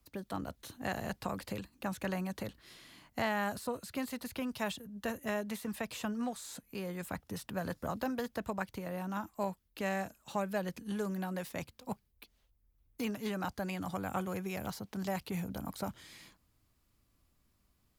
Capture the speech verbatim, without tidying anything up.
spritandet eh, ett tag till, ganska länge till. Eh, så Skin City Skincares de, eh, Disinfection Mousse är ju faktiskt väldigt bra. Den biter på bakterierna och eh, har väldigt lugnande effekt, och in, i och med att den innehåller aloe vera, så att den läker huden också.